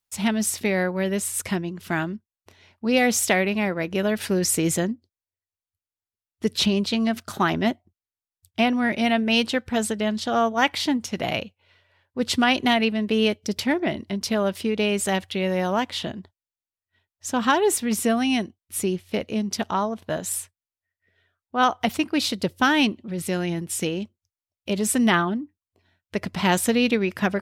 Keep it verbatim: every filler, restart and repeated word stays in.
hemisphere where this is coming from. We are starting our regular flu season, the changing of climate, and we're in a major presidential election today, which might not even be determined until a few days after the election. So how does resiliency fit into all of this? Well, I think we should define resiliency. It is a noun, the capacity to recover